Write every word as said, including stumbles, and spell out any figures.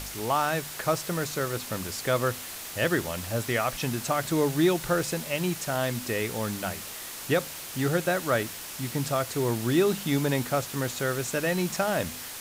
live customer service from Discover. Everyone has the option to talk to a real person anytime, day or night. Yep, you heard that right. You can talk to a real human in customer service at any time.